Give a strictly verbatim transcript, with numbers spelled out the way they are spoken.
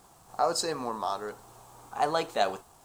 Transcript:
I would say more moderate. I like that with